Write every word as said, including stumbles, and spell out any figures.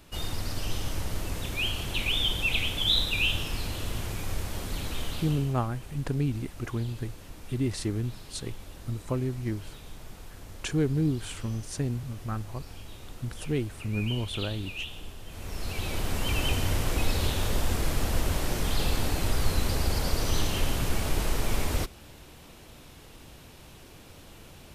Human life intermediate between the idiocy of infancy and the folly of youth, two removes from the sin of manhood, and three from the remorse of age.